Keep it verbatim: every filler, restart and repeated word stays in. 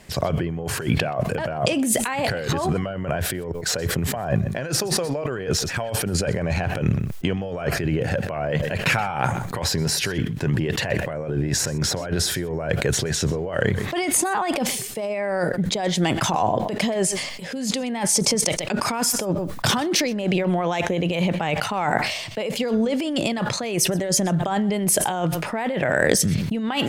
So I'd be more freaked out about uh, ex- coyotes. At the moment, I feel safe and fine. And it's also a lottery. It's how often is that going to happen? You're more likely to get hit by a car crossing the street than be attacked by a lot of these things. So I just feel like it's less of a worry. But it's not like a fair judgment call, because who's doing that statistic? Across the country, maybe you're more likely to get hit by a car. But if you're living in a place where there's an abundance of predators, mm-hmm. you might